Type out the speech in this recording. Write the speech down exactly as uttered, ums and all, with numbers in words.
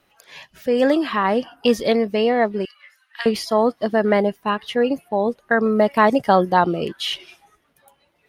Failing high is invariably a result of a manufacturing fault or mechanical damage.